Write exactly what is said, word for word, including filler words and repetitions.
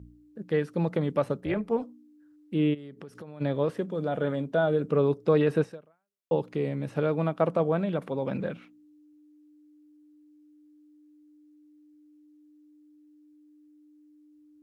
que es como que mi pasatiempo. Y pues como negocio, pues la reventa del producto ya es cerrado o que me sale alguna carta buena y la puedo vender.